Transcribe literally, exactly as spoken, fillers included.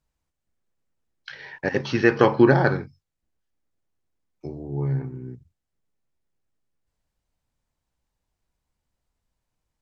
É preciso é procurar. O, hum,